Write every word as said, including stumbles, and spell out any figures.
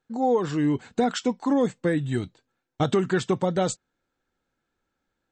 гожую, так что кровь пойдет, а только что подаст